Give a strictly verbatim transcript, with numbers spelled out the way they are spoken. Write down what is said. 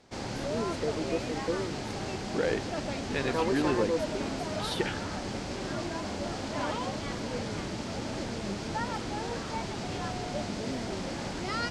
every different thing. Right. And if you really like, yeah.